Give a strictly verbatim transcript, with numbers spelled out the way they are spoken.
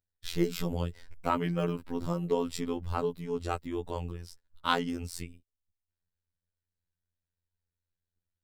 সেই সময় তামিলনাড়ুর প্রধান দল ছিল ভারতীয় জাতীয় কংগ্রেস, আই এন সি।